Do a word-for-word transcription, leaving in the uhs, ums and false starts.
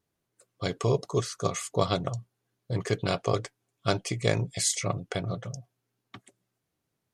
Mae pob cwrdd gorff gwahanol yn cydnabod antigen estron penodol.